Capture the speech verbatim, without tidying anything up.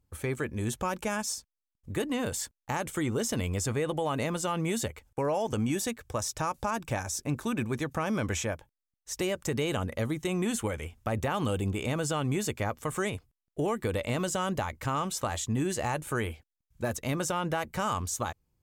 Favorite news podcasts? Good news. Ad-free listening is available on Amazon Music for all the music plus top podcasts included with your Prime membership. Stay up to date on everything newsworthy by downloading the Amazon Music app for free or go to amazon.com slash news ad free. That's amazon.com slash